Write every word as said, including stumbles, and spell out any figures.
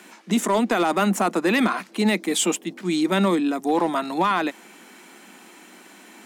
di fronte all'avanzata delle macchine che sostituivano il lavoro manuale.